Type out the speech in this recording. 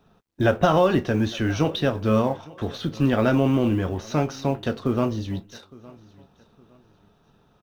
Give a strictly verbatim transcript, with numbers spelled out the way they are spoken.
La parole est à Monsieur Jean-Pierre Door pour soutenir l'amendement numéro cinq cent quatre-vingt-dix-huit.